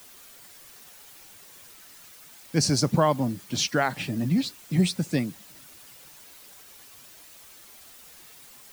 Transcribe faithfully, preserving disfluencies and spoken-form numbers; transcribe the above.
This is a problem, distraction. And here's, here's the thing.